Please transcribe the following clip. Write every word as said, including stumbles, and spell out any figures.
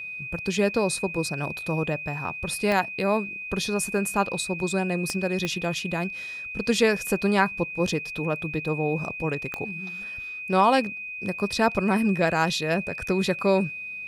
protože je to osvobozeno od toho D P H. Prostě jo, proč zase ten stát osvobozuje, nemusím tady řešit další daň, protože chce to nějak podpořit, tuhle tu bytovou politiku. Mm-hmm. No ale jako třeba pronájem garáže, tak to už jako